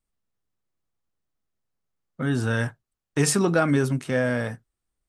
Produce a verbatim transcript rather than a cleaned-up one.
Pois é. Esse lugar mesmo que é